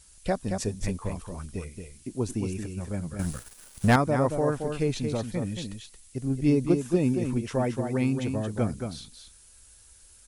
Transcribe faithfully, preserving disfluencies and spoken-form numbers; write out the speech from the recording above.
"Captain," said Pencroft one day, it was the eighth of November, "now that our fortifications are finished, it would be a good thing if we tried the range of our guns."